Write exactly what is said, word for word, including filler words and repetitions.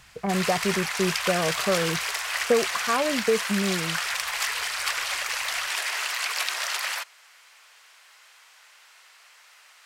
and Deputy Chief Daryl Curry. So how is this news?